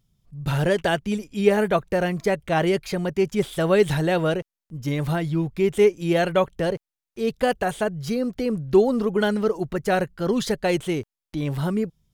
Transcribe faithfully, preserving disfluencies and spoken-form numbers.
भारतातील ई.आर. डॉक्टरांच्या कार्यक्षमतेची सवय झाल्यावर जेव्हा यू.के.चे ई.आर. डॉक्टर एका तासात जेमतेम दोन रुग्णांवर उपचार करू शकायचे तेव्हा मी